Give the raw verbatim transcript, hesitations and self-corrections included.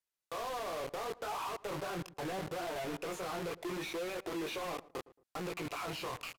اه تقعد بقى حضر بقى امتحانات بقى، يعني انت مثلا عندك كل شويه كل شهر عندك امتحان شهر،